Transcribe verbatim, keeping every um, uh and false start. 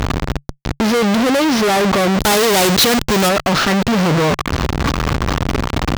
যুদ্ধলৈ যোৱাৰ গম পাই ৰাজ্যত পুনৰ অশান্তি হ'ব।